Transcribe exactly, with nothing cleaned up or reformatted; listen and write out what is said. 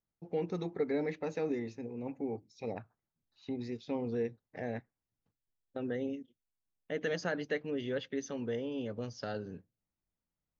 por conta do programa espacial deles, entendeu? Não por, sei lá, X, Y, Z. É, também. Aí também essa área de tecnologia, eu acho que eles são bem avançados.